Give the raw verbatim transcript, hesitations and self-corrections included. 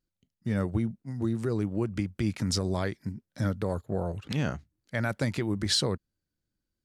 you know, we we really would be beacons of light in, in a dark world. Yeah. And I think it would be so